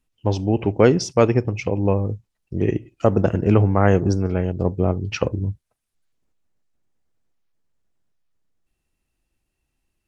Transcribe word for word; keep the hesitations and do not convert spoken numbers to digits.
مظبوط وكويس، بعد كده ان شاء الله ي- ابدا انقلهم معايا باذن الله، يا رب العالمين ان شاء الله.